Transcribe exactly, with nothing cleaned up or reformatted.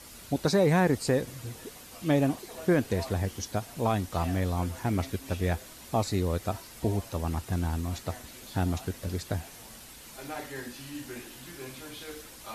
Mutta se ei häiritse meidän hyönteislähetystä lainkaan. Meillä on hämmästyttäviä asioita puhuttavana tänään noista hämmästyttävistä